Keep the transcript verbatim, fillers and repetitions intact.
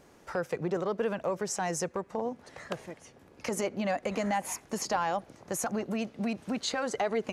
Perfect. We did a little bit of an oversized zipper pull. Perfect. Because it, you know, again, that's the style. The, we, we, we, we chose everything.